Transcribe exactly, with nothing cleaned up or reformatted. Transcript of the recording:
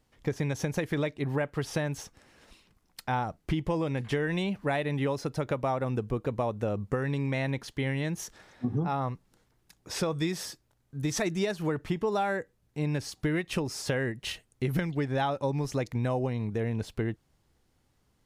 Because in a sense, I feel like it represents uh, people on a journey, right? And you also talk about on the book about the Burning Man experience. Mm-hmm. Um, so these these ideas where people are in a spiritual search, even without almost like knowing they're in a spirit.